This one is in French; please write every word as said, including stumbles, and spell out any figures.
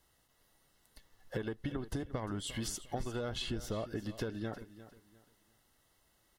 Elle est pilotée par le Suisse Andrea Chiesa et l'Italien